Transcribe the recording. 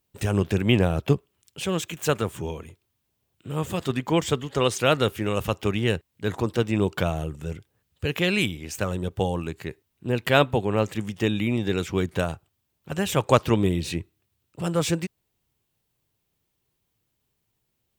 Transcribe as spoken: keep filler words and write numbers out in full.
che hanno terminato, sono schizzata fuori. Ho fatto di corsa tutta la strada fino alla fattoria del contadino Calver, perché lì sta la mia Polleche, nel campo con altri vitellini della sua età. Adesso ho quattro mesi. Quando ho sentito